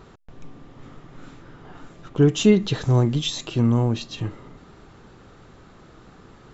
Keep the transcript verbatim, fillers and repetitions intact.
включи технологические новости